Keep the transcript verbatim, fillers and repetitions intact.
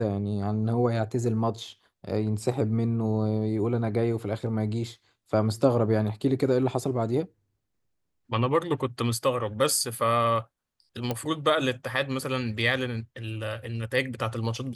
يعني عن إن هو يعتزل ماتش، آآ ينسحب منّه، يقول أنا جاي وفي الآخر ما يجيش، فمستغرب يعني، احكِ لي كده إيه اللي حصل بعديها؟ ما انا برضه كنت مستغرب، بس ف المفروض بقى الاتحاد مثلا بيعلن ال- النتائج بتاعة الماتشات